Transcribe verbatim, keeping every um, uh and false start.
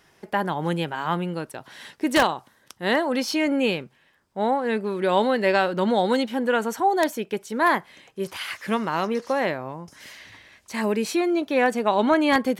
했다는 어머니의 마음인 거죠. 그죠? 에? 우리 시은님. 어, 그리고 우리 어머니, 내가 너무 어머니 편들어서 서운할 수 있겠지만, 이게 다 그런 마음일 거예요. 자, 우리 시은님께요. 제가 어머니한테